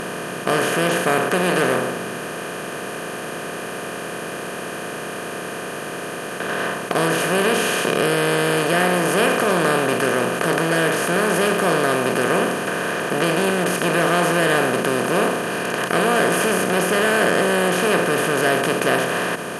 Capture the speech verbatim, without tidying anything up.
Alışveriş farklı bir durum. Alışveriş e, yani zevk olunan bir durum. Kadınlar açısından zevk olunan bir durum. Dediğimiz gibi haz veren bir duygu. Ama siz mesela e, şey yapıyorsunuz erkekler.